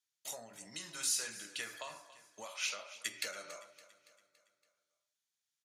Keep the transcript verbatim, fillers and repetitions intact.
Prends les mines de sel de Khevra, Ouarcha et Kalaba.